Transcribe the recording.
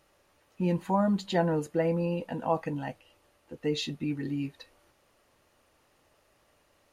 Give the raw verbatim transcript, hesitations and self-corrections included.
He informed Generals Blamey and Auchinleck that they should be relieved.